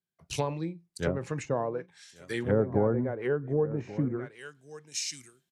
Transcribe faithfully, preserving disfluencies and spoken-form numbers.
Plumlee yeah. coming from Charlotte. Yeah. They, Eric Gordon. They got Eric Gordon, Eric the shooter. Got Eric Gordon, the shooter.